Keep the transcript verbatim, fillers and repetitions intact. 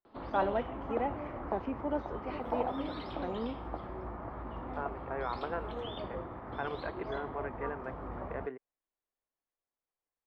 معلومات كتيرة، ففي فرص أتيحت ليّا أكتر، فاهمني؟ فاهمِك أيوه، عامةً أنا متأكد إن أنا المرّة الجاية لمّا آجي نتقابل